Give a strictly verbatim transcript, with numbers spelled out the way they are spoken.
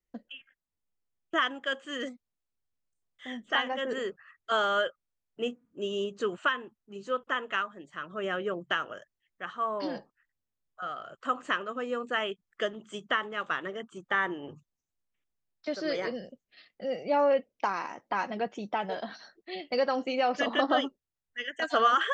三个字，嗯，三个字。三个字。呃，你你煮饭，你做蛋糕很常会要用到的，然后呃，通常都会用在跟鸡蛋，要把那个鸡蛋就是怎么样？嗯嗯，要打打那个鸡蛋的那个东西叫什对对对，么？那个叫什么？